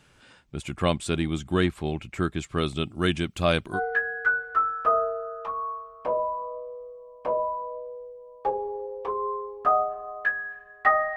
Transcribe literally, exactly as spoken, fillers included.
Mister Trump said he was grateful to Turkish President Recep Tayyip Erdogan.